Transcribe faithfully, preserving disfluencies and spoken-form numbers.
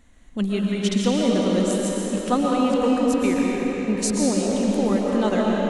When he had reached his own end of the lists, he flung away his broken spear, and Gascoyne came forward with another.